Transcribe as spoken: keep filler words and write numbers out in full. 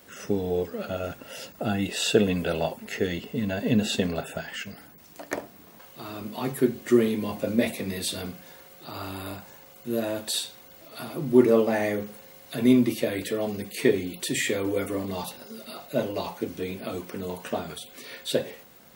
for uh, a cylinder lock key in a, in a similar fashion. Um, I could dream up a mechanism uh, that uh, would allow an indicator on the key to show whether or not a lock had been open or closed. So